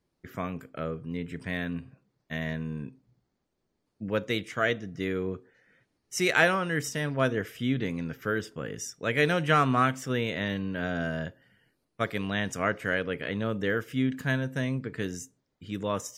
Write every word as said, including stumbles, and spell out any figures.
Funk of New Japan and what they tried to do. See, I don't understand why they're feuding in the first place. Like, I know Jon Moxley and uh, fucking Lance Archer. I, like, I know their feud kind of thing because he lost